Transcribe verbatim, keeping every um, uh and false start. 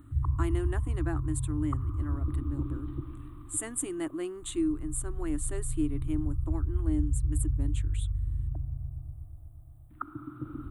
I know nothing about Mister Lin, interrupted Milburn, sensing that Ling Chu in some way associated him with Thornton Lin's misadventures.